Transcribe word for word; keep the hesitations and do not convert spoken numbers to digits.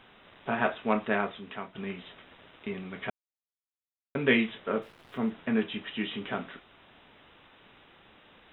perhaps one thousand companies in the country, and these are from energy-producing countries.